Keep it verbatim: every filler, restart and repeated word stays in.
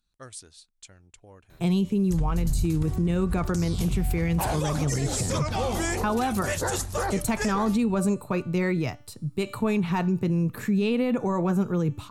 Ursus turned toward him. Anything you wanted to with no government interference or regulation. However, the technology wasn't quite there yet. Bitcoin hadn't been created or wasn't really